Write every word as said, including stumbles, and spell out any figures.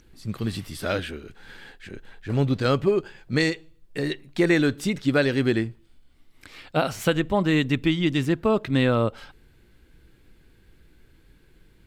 Synchronicity, ça, je, je, je m'en doutais un peu, mais euh, quel est le titre qui va les révéler ? Ah, ça dépend des, des pays et des époques, mais... Euh...